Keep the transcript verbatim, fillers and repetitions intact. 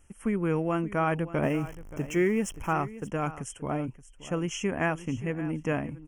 If we will one guide obey, the dreariest path, the darkest way, shall issue out in heavenly day.